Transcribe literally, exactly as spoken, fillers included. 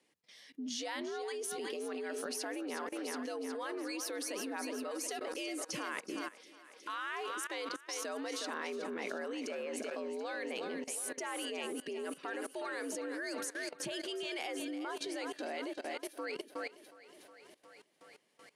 Generally speaking, when you are first starting out, the one resource that you have the most of is time. I spent so much time in my early days learning, studying, being a part of forums and groups, taking in as much as I could, free.